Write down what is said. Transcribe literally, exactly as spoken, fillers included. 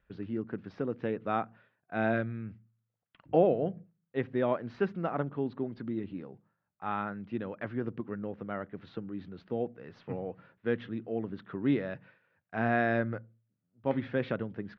because the heel could facilitate that. Um, or if they are insisting that Adam Cole's going to be a heel, and you know every other booker in North America for some reason has thought this for virtually all of his career, um, Bobby Fish I don't think is